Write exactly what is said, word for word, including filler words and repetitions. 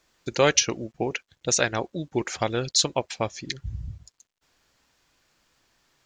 deutsche U-Boot, das einer U-Boot-Falle zum Opfer fiel.